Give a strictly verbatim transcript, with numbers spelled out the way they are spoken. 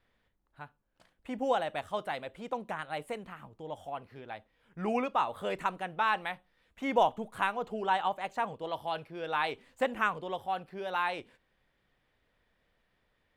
ฮะพี่พูดอะไรไปเข้าใจไหมพี่ต้องการอะไรเส้นทางของตัวละครคืออะไรรู้หรือเปล่าเคยทำกันบ้านไหมพี่บอกทุกครั้งว่า two line of action ของตัวละครคืออะไรเส้นทางของตัวละครคืออะไร